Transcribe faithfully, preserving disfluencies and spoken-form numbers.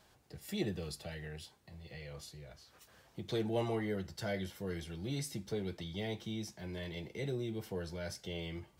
defeated those Tigers in the A L C S. He played one more year with the Tigers before he was released. He played with the Yankees, and then in Italy before his last game,